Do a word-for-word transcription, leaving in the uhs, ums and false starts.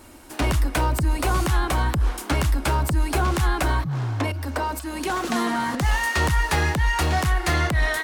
Make a call to your mama. Make a call to your mama. Make a call to your mama.